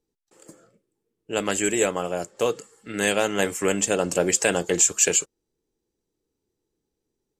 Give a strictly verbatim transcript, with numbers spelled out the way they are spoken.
La majoria, malgrat tot, neguen la influència de l'entrevista en aquells successos.